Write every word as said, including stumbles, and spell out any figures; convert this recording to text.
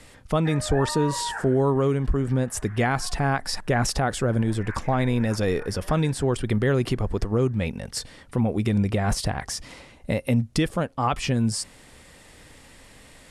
funding sources for road improvements. The gas tax, gas tax revenues are declining as a as a funding source. We can barely keep up with the road maintenance from what we get in the gas tax, and, and different options.